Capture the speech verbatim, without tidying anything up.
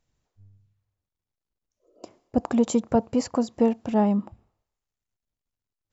подключить подписку сберпрайм